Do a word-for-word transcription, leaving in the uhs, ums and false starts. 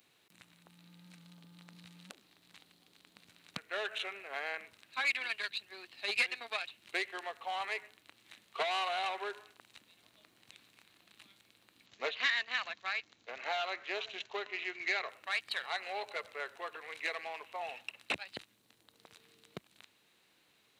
Dirksen and... How are you doing on Dirksen, Ruth? Are you getting him or what? Speaker McCormick, Carl Albert, Mister and Halleck, right? And Halleck, just as quick as you can get them. Right, sir. I can walk up there quicker than we can get them on the phone. Right, sir.